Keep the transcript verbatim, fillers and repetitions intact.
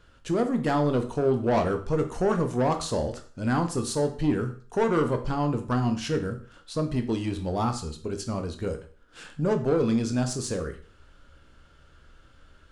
To every gallon of cold water, put a quart of rock salt, an ounce of saltpeter, quarter of a pound of brown sugar. Some people use molasses, but it's not as good. No boiling is necessary.